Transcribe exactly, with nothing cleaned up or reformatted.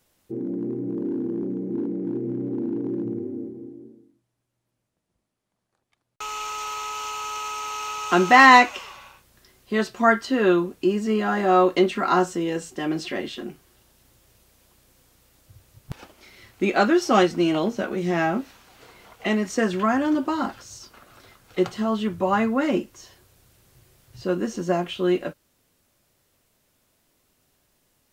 I'm back. Here's part two, E Z I O intraosseous demonstration. The other size needles that we have, and it says right on the box, it tells you by weight. So this is actually a